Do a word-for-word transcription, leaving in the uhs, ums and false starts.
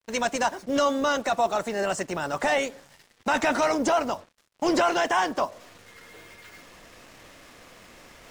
di mattina non manca poco alla fine della settimana, ok? Manca ancora un giorno! Un giorno è tanto!